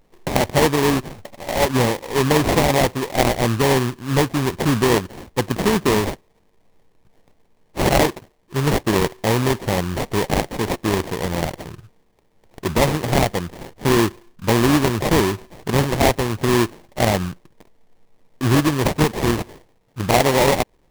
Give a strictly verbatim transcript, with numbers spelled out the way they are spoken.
hyperbole. Uh, you know, it may sound like uh, I'm going, making it too big, but the truth is, light in the spirit only comes through actual spiritual interaction. It doesn't happen through believing truth. It doesn't happen through um, reading the scriptures, the Bible.